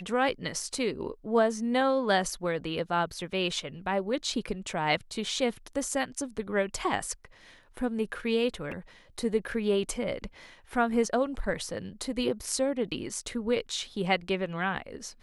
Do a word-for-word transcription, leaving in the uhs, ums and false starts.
adroitness, too, was no less worthy of observation, by which he contrived to shift the sense of the grotesque from the creator to the created, from his own person to the absurdities to which he had given rise.